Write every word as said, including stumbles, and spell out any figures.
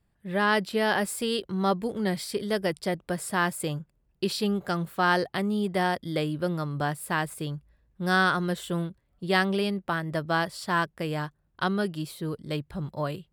ꯔꯥꯖ꯭ꯌ ꯑꯁꯤ ꯃꯕꯨꯛꯅ ꯁꯤꯠꯂꯒ ꯆꯠꯄ ꯁꯥꯁꯤꯡ, ꯏꯁꯤꯡ ꯀꯪꯐꯥꯜ ꯑꯅꯤꯗ ꯂꯩꯕ ꯉꯝꯕ ꯁꯥꯁꯤꯡ, ꯉꯥ ꯑꯃꯁꯨꯡ ꯌꯥꯡꯂꯦꯟ ꯄꯥꯟꯗꯕ ꯁꯥ ꯀꯌꯥ ꯑꯃꯒꯤꯁꯨ ꯂꯩꯐꯝ ꯑꯣꯏ꯫